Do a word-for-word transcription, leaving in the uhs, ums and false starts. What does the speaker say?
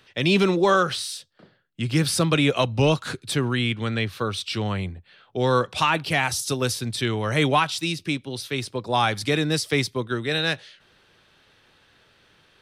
And even worse, you give somebody a book to read when they first join, or podcasts to listen to, or, hey, watch these people's Facebook Lives, get in this Facebook group, get in that.